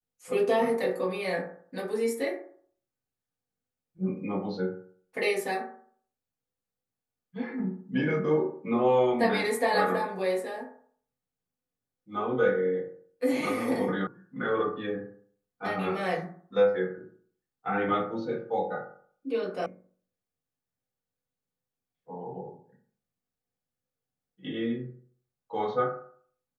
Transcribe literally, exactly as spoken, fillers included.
Fruta, vegetal, comida. ¿No pusiste? N- No puse. Fresa. Mira tú. No, También hombre. está la Bueno, frambuesa. no, hombre. No se me ocurrió. Me bloqueé. Ajá. Animal. La siete. Animal puse foca. Yo también. Oh, y cosa.